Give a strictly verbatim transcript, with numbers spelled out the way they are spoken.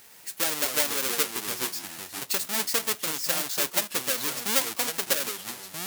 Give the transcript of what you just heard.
explain that one little bit because it's, it just makes everything sound so complicated. It's not complicated.